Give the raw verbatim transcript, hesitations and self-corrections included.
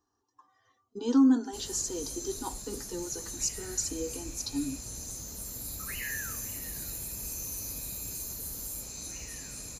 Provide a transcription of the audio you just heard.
Needleman later said he did not think there was a conspiracy against him.